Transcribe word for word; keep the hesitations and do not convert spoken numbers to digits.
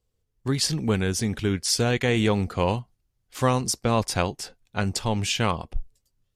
Recent winners include Sergei Yonkor, Franz Bartelt and Tom Sharp.